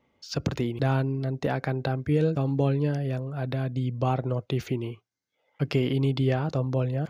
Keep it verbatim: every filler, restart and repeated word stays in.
seperti ini. Dan nanti akan tampil tombolnya yang ada di bar notif ini. Oke, ini dia tombolnya.